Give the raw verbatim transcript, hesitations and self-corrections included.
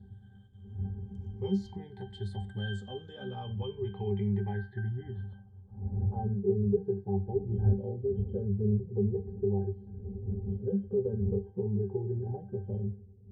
Most screen capture softwares only allow one recording device to be used. And in this example, we have already chosen the mixed device. This prevents us from recording a microphone.